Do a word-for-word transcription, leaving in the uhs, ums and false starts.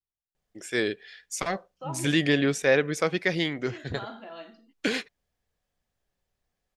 Você só Só ri. desliga ali o cérebro e só fica rindo. Nossa, é ótimo.